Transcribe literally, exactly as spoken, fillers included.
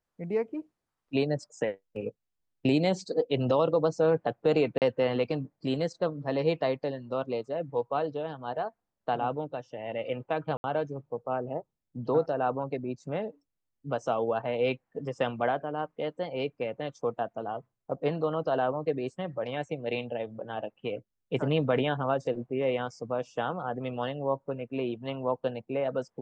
India की? Cleanest से cleanest Indore को बस टक्कर ही देते हैं, लेकिन क्लीनेस्ट का भले ही टाइटल इंदौर ले जाए, भोपाल जो है हमारा हाँ तालाबों का शहर है। इनफैक्ट हमारा जो भोपाल है दो हाँ तालाबों के बीच में बसा हुआ है। एक जिसे हम बड़ा तालाब कहते हैं, एक कहते हैं छोटा तालाब। अब इन दोनों तालाबों के बीच में बढ़िया सी मरीन ड्राइव बना रखी है। हाँ इतनी बढ़िया हवा चलती है यहाँ, सुबह शाम आदमी मॉर्निंग वॉक को निकले, इवनिंग वॉक को निकले, या बस